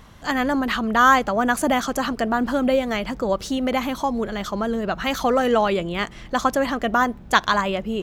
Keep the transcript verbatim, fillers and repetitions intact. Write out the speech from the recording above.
อันนั้นมันทำได้แต่ว่านักแสดงเขาจะทำกันบ้านเพิ่มได้ยังไงถ้าเกิดว่าพี่ไม่ได้ให้ข้อมูลอะไรเขามาเลยแบบให้เขาลอยๆอย่างเงี้ยแล้วเขาจะไปทำกันบ้านจากอะไรอะพี่